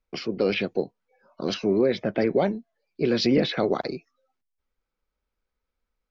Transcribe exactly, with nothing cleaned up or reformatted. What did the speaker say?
al sud del Japó, el sud-oest de Taiwan i les illes Hawaii.